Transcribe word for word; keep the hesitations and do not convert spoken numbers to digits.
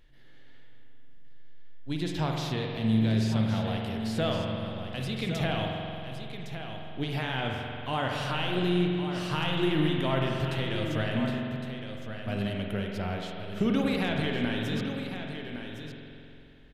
We just talk shit and you guys somehow like it. So, as you can tell, as you can tell, we have our highly, highly regarded potato friend by the name of Greg Zaj. Who do we have here tonight? Is this